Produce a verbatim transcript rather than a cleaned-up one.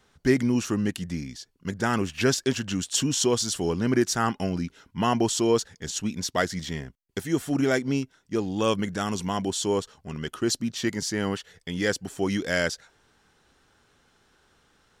Big news from Mickey D's. McDonald's just introduced two sauces for a limited time only, Mambo sauce and sweet and spicy jam. If you're a foodie like me, you'll love McDonald's Mambo sauce on the McCrispy chicken sandwich. And yes, before you ask,